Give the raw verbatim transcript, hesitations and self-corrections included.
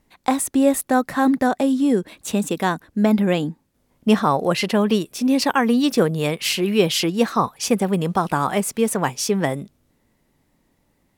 sbs.com.au 前斜杠 mentoring。你好，我是周丽，今天是二零一九年十月十一号，现在为您报道 S B S 晚新闻。